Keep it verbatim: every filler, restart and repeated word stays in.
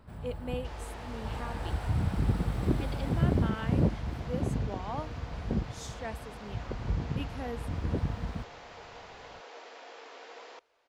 It makes me happy. And in my mind, this wall stresses me out because